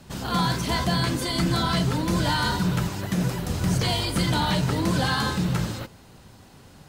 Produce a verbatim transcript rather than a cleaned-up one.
Art happens in Neubula, stays in Neubula.